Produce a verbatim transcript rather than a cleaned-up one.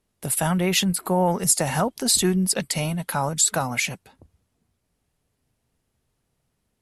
The Foundation's goal is to help the students attain a college scholarship.